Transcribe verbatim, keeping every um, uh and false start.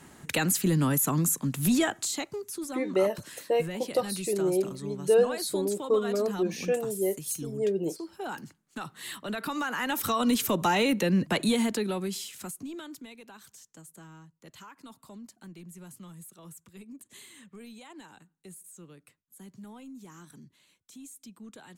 Ganz viele neue Songs und wir checken zusammen ab, welche Energy Stars da so was Neues für uns vorbereitet haben und was sich lohnt zu hören. Ja, und da kommt man an einer Frau nicht vorbei, denn bei ihr hätte, glaube ich, fast niemand mehr gedacht, dass da der Tag noch kommt, an dem sie was Neues rausbringt. Rihanna ist zurück. Seit neun Jahren teast die Gute einfach